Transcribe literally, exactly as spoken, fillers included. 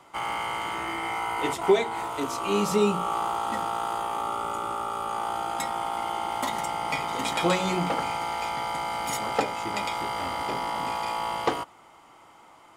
It's quick, it's easy, it's clean.